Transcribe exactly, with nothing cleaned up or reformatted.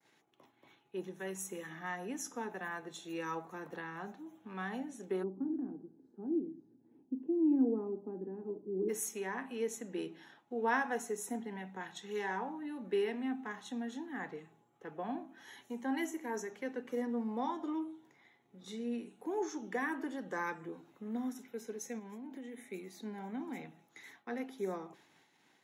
ele vai ser a raiz quadrada de A ao quadrado mais B ao quadrado, só isso. E quem é o A ao quadrado? Esse A e esse B. O A vai ser sempre a minha parte real e o B é a minha parte imaginária, tá bom? Então, nesse caso aqui, eu tô querendo um módulo de conjugado de W. Nossa, professora, isso é muito difícil. Não, não é. Olha aqui, ó.